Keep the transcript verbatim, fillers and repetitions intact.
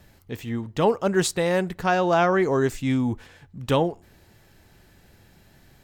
If you don't understand Kyle Lowry, or if you don't